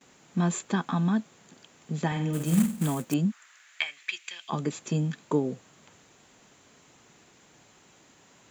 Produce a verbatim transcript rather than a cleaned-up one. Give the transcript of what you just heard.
Mustaq Ahmad, Zainudin Nordin, and Peter Augustine Goh.